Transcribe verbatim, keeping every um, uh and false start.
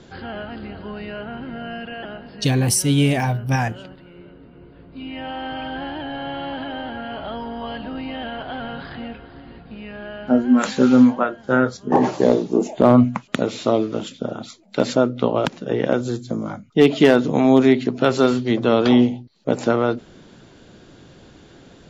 جلسه اول. از مشهد مقدس یکی از دوستان ارسال داشته است. تصدقت ای عزیز من، یکی از اموری که پس از بیداری و توجه